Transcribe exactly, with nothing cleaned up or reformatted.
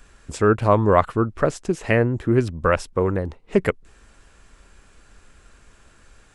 Sir Tom Rochford pressed his hand to his breastbone and hiccuped.